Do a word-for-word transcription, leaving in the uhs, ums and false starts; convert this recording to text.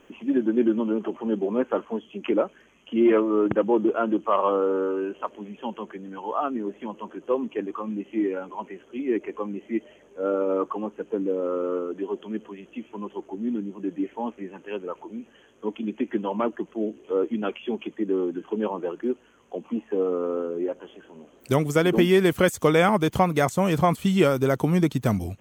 décidé de donner le nom de notre premier bourgmestre, Alphonse Chinkela, qui est euh, d'abord de un de par euh, sa position en tant que numéro un, mais aussi en tant que Tom, qui a quand même laissé un grand esprit, qui a quand même laissé, euh, comment ça s'appelle, euh, des retombées positives pour notre commune au niveau de défense et des intérêts de la commune. Donc il n'était que normal que pour euh, une action qui était de, de première envergure, qu'on puisse euh, y attacher son nom. Donc vous allez Donc, payer les frais scolaires des trente garçons et trente filles de la commune de Kitambo.